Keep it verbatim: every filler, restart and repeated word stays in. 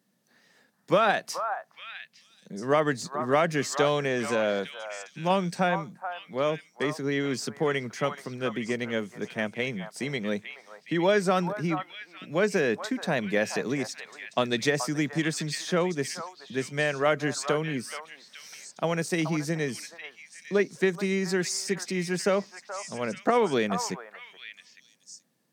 But, but Robert, Roger Stone is a long time, well, basically he was supporting Trump from the beginning of the campaign, seemingly. He was on, he was a two-time guest, at least, on the Jesse Lee Peterson show. This this man, Roger Stone, he's, I want to say he's in his late fifties or sixties or so. I want to, probably in his sixties.